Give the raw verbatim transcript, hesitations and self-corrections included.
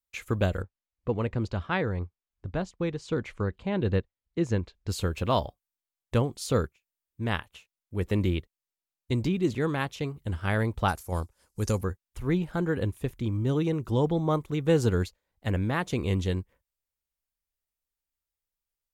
for better. But when it comes to hiring, the best way to search for a candidate isn't to search at all. Don't search, match with Indeed. Indeed is your matching and hiring platform with over three hundred fifty million global monthly visitors and a matching engine